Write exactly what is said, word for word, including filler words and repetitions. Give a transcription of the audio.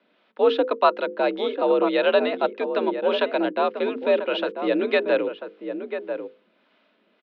ಪೋಷಕ ಪಾತ್ರಕ್ಕಾಗಿ ಅವರು ಎರಡನೇ ಅತ್ಯುತ್ತಮ ಪೋಷಕ ನಟ ಫಿಲ್ಮ್ ಫೇರ್ ಪ್ರಶಸ್ತಿಯನ್ನು ಗೆದ್ದರು.